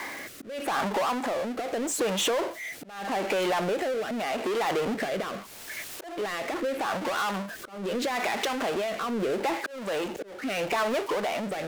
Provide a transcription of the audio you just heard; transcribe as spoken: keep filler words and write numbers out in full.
Vi phạm của ông Thưởng có tính xuyên suốt, mà thời kỳ làm bí thư Quảng Ngãi chỉ là điểm khởi động. Tức là các vi phạm của ông còn diễn ra cả trong thời gian ông giữ các cương vị thuộc hàng cao nhất của đảng và